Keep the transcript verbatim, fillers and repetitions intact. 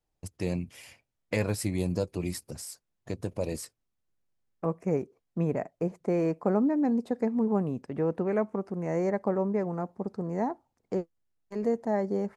estén eh, recibiendo a turistas. ¿Qué te parece? Ok, mira, este, Colombia me han dicho que es muy bonito. Yo tuve la oportunidad de ir a Colombia en una oportunidad. Eh, El detalle